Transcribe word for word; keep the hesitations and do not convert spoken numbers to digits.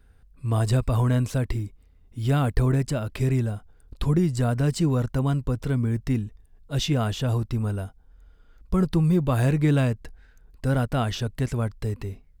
माझ्या पाहुण्यांसाठी या आठवड्याच्या अखेरीला थोडी जादाची वर्तमानपत्रं मिळतील अशी आशा होती मला, पण तुम्ही बाहेर गेलायत तर आता अशक्यच वाटतंय ते.